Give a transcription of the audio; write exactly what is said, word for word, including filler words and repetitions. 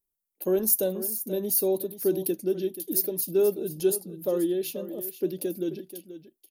For instance, many sorted predicate logic is considered a just variation of predicate logic.